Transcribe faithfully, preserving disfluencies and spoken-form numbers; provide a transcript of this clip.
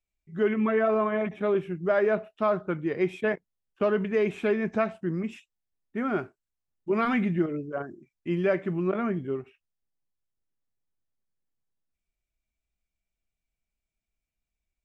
Gölü mayalamaya çalışmış veya ya tutarsa diye eşe, sonra bir de eşeğine ters binmiş. Değil mi? Buna mı gidiyoruz yani? İlla ki bunlara mı gidiyoruz?